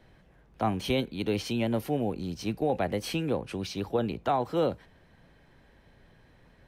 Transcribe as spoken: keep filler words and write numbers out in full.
当天，一对新人的父母以及过百的亲友出席婚礼道贺。